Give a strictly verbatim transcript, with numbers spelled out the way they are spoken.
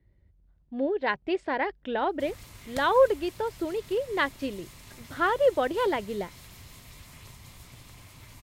ମୁଁ ରାତି ସାରା କ୍ଲବ୍‌ରେ ଲାଉଡ୍ ଗୀତ ଶୁଣିକି ନାଚିଲି । ଭାରି ବଢ଼ିଆ ଲାଗିଲା ।